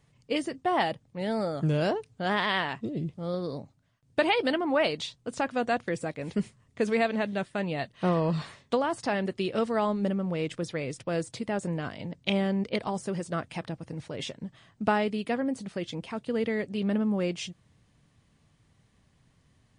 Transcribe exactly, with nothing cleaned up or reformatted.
Is it bad? Ugh. Huh? Ah. Hey. Ugh. But hey, minimum wage. Let's talk about that for a second, because we haven't had enough fun yet. Oh. The last time that the overall minimum wage was raised was two thousand nine, and it also has not kept up with inflation. By the government's inflation calculator, the minimum wage